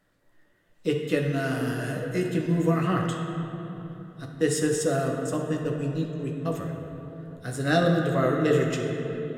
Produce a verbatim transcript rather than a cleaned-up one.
it can uh, it can move our heart. And this is uh, something that we need to recover as an element of our liturgy.